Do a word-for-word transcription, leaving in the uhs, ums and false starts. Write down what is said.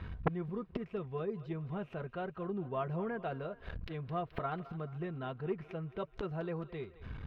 निवृत्तीचं वय जेव्हा सरकारकडून वाढवण्यात आलं तेव्हा फ्रान्समधले नागरिक संतप्त झाले होते.